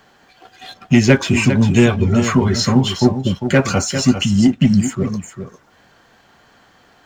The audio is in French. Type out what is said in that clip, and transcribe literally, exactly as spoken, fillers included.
Les axes secondaires de l'inflorescence regroupent quatre à six épillets pilliflores.